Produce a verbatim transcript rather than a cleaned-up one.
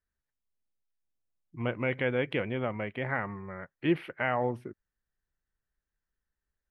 mấy mấy cái đấy kiểu như là mấy cái hàm à, if else